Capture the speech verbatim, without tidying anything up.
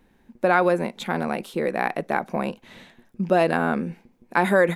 But I wasn't trying to like hear that at that point. But um, I heard